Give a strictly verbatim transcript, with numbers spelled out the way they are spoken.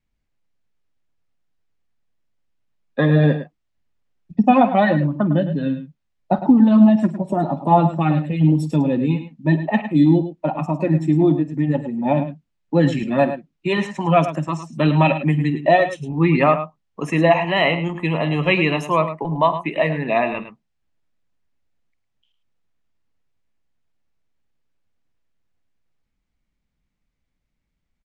آه، بصراحة يا محمد، آه، أقول لا، ما تبحث عن أبطال خارقين مستوردين، بل أحيوا الأساطير التي ولدت بين الرمال والجبال. هي ليست مجرد قصص، بل مر- من بدءات هوية وسلاح ناعم يمكن أن يغير صورة الأمة في أعين العالم.